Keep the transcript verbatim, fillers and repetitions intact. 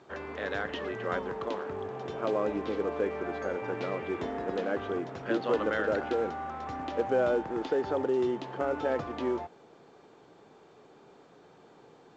and actually drive their car. How long do you think it'll take for this kind of technology to, I mean, actually depends on America. Production? If, uh, say, somebody contacted you